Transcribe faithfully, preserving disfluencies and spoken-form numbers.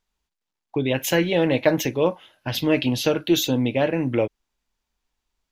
Kudeatzaile honek antzeko asmoekin sortu zuen bigarren bloga.